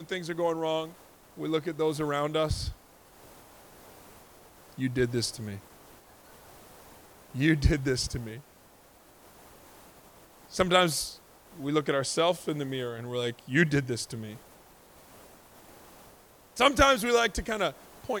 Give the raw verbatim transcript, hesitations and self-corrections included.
When things are going wrong, we look at those around us. You did this to me. You did this to me. Sometimes we look at ourselves in the mirror and we're like, you did this to me. Sometimes we like to kind of